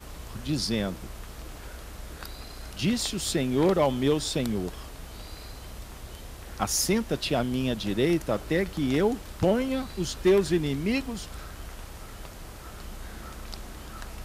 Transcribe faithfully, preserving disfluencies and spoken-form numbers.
dizendo: disse o Senhor ao meu Senhor: assenta-te à minha direita até que eu ponha os teus inimigos